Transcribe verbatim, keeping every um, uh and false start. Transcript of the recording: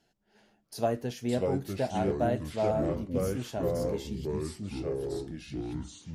Zweiter Schwerpunkt Zweiter der Schwerpunkt Arbeit war die Wissenschaftsgeschichte.